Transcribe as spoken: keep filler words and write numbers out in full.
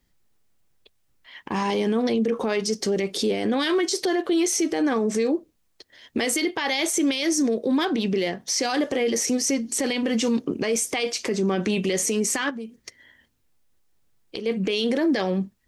Ah, eu não lembro qual editora que é. Não é uma editora conhecida, não, viu? Mas ele parece mesmo uma Bíblia. Você olha pra ele assim, você, você lembra de um- da estética de uma Bíblia, assim, sabe? Ele é bem grandão.